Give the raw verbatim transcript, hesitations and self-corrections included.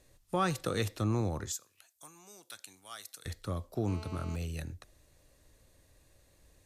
Vaihtoehto nuorisolle on muutakin vaihtoehtoa kuin tämä meidän